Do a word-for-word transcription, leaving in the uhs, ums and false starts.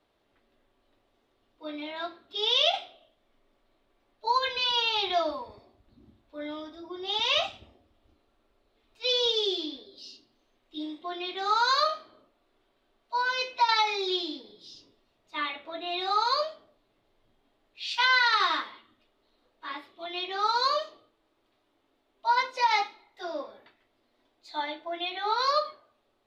পনেরো কে পনেরো, পনেরো দুগুণে ত্রিশ, তিন পনেরো পঁয়তাল্লিশ, চার পনেরো ষাট, পাঁচ পনেরো পঁচাত্তর, ছয় পনেরো